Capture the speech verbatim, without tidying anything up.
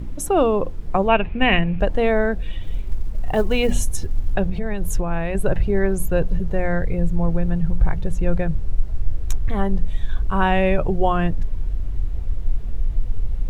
Also a lot of men, but they're, at least appearance-wise, appears that there is more women who practice yoga. And I want